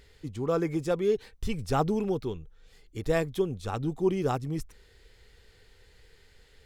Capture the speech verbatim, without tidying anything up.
জোড়া লেগে যাবে ঠিক জাদুর মতন। এটা একজন জাদুকরী রাজমিস্ত্রি।